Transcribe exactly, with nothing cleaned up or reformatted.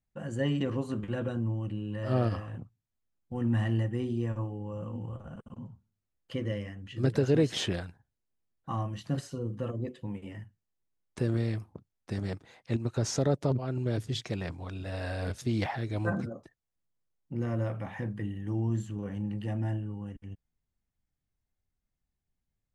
بقى زي الرز بلبن وال اه. والمهلبية وكده يعني، مش ما هتبقى في نفس. تغرقش يعني. اه مش نفس درجتهم يعني. تمام. تمام. المكسرات طبعا ما فيش كلام، ولا في حاجة لا ممكن؟ لا لا لا، بحب اللوز وعين الجمل